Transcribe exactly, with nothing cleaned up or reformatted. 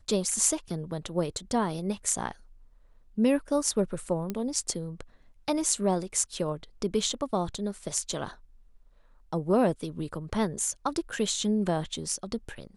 James the Second went away to die in exile. Miracles were performed on his tomb, and his relics cured the Bishop of Autun of Fistula, a worthy recompense of the Christian virtues of the prince.